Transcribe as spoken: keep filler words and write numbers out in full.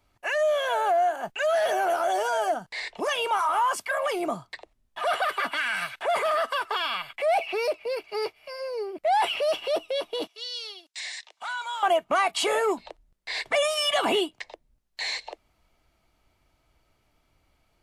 Uh, uh, Lima, Oscar Lima. I'm on it, Black Shoe. Speed of heat.